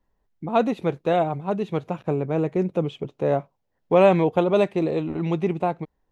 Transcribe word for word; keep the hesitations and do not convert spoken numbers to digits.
محدش مرتاح، محدش مرتاح، خلي بالك انت مش مرتاح، ولا وخلي بالك ال- ال- المدير بتاعك.